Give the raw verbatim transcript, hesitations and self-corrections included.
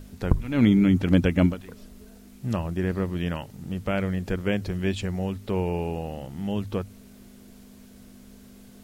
Non è un, un intervento a gamba tesa? No, direi proprio di no. Mi pare un intervento invece molto molto